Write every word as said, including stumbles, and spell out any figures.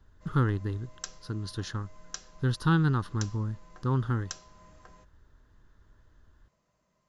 Hurry, David, said Mister Sharp. There's time enough, my boy. Don't hurry.